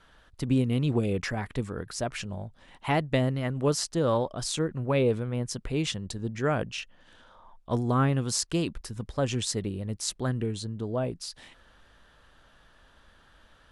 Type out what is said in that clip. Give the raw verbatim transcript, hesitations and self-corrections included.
To be in any way attractive or exceptional had been and was still a certain way of emancipation to the drudge, a line of escape to the pleasure city and its splendors and delights.